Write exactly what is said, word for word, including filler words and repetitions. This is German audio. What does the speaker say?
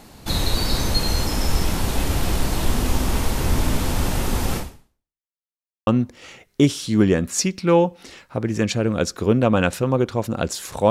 Ich, Julian Zietlow, habe diese Entscheidung als Gründer meiner Firma getroffen, als Freund